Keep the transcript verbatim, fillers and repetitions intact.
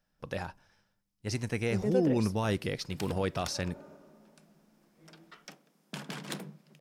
tehdä. Ja sitten tekee hullun vaikeaksi niin kun hoitaa sen